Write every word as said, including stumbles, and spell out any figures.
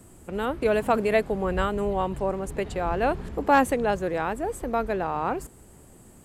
Eu le fac direct cu mâna, nu am formă specială. După aia se glazurează, se bagă la ars.